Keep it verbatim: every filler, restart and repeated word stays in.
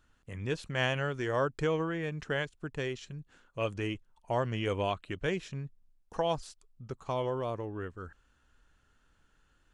In this manner the artillery and transportation of the Army of Occupation crossed the Colorado River.